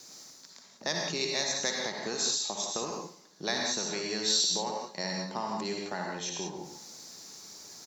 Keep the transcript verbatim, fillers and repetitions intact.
M K S Backpackers Hostel, Land Surveyors Board and Palm View Primary School.